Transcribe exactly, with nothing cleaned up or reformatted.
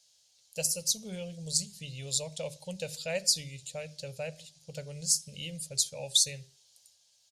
Das dazugehörige Musikvideo sorgte aufgrund der Freizügigkeit der weiblichen Protagonisten ebenfalls für Aufsehen.